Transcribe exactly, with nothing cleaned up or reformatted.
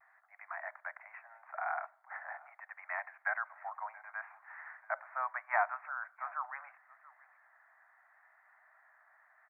maybe my expectations uh, needed to be managed better before going into this episode. But yeah, those are those are really